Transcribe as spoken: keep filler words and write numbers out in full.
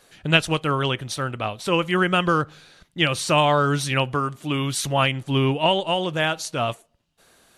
And that's what they're really concerned about. So if you remember, you know, SARS, you know, bird flu, swine flu, all, all of that stuff,